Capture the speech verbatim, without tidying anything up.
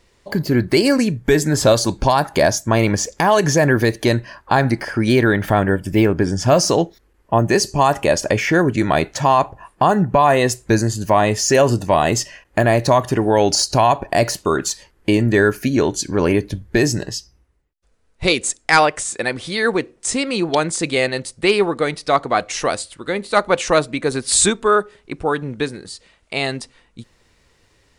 Welcome to the Daily Business Hustle podcast. My name is Alexander Vitkin. I'm the creator and founder of the Daily Business Hustle. On this podcast, I share with you my top unbiased business advice, sales advice, and I talk to the world's top experts in their fields related to business. Hey, it's Alex, and I'm here with Timmy once again, and today we're going to talk about trust. We're going to talk about trust because it's super important in business, and